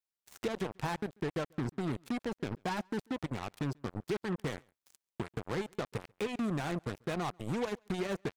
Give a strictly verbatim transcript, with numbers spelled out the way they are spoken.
Scheduled package pickup is the cheapest and fastest shipping options from different carriers, with the rates up to eighty-nine percent off the U S P S and